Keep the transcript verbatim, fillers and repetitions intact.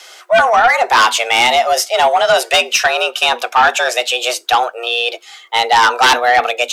We're worried about you, man. It was, you know, one of those big training camp departures that you just don't need, and uh, I'm glad we were able to get